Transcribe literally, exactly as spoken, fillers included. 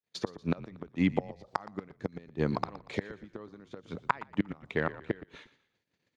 throws nothing but deep balls, I'm going to commend him. I don't care if he throws interceptions. I do not care. I don't care